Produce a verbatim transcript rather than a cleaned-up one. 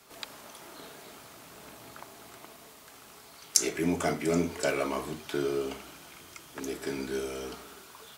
E primul campion care l-am avut de când